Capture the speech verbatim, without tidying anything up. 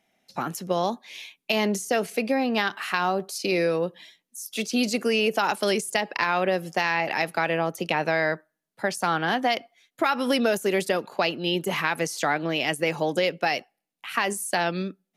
responsible. And so figuring out how to strategically, thoughtfully step out of that I've got it all together persona that probably most leaders don't quite need to have as strongly as they hold it, but has some